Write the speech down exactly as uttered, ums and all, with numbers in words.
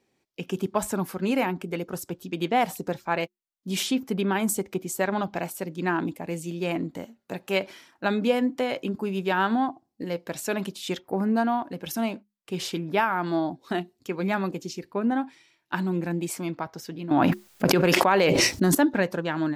e che ti possano fornire anche delle prospettive diverse per fare gli shift di mindset che ti servono per essere dinamica, resiliente, perché l'ambiente in cui viviamo, le persone che ci circondano, le persone che scegliamo, eh, che vogliamo che ci circondano, hanno un grandissimo impatto su di noi, motivo per il quale non sempre le troviamo